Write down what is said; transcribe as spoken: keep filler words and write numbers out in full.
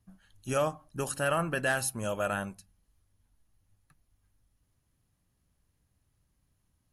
یا دختران به دست میآورند.